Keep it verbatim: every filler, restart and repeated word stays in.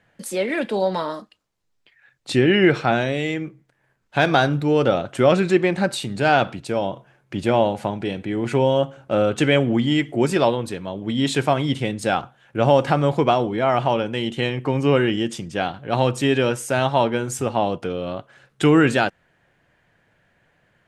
节日多吗？节日还还蛮多的，主要是这边他请假比较比较方便。比如说，呃，这边五一国际劳动节嘛，五一是放一天假，然后他们会把五月二号的那一天工作日也请假，然后接着三号跟四号的周日假。